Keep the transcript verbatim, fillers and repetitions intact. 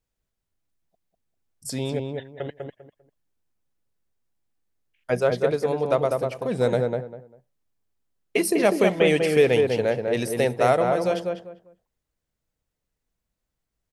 Sim, mas eu acho que eles vão mudar bastante coisa, né? Esse já foi meio diferente, né? Eles tentaram, mas eu acho que